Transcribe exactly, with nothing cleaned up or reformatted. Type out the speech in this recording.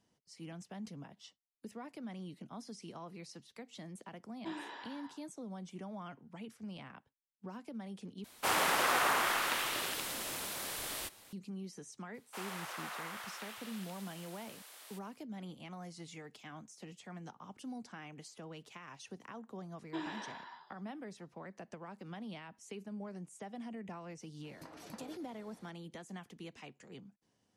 so you don't spend too much. With Rocket Money, you can also see all of your subscriptions at a glance and cancel the ones you don't want right from the app. Rocket Money can even... You can use the Smart Savings feature to start putting more money away. Rocket Money analyzes your accounts to determine the optimal time to stow away cash without going over your budget. Our members report that the Rocket Money app saved them more than seven hundred dollars a year. Getting better with money doesn't have to be a pipe dream.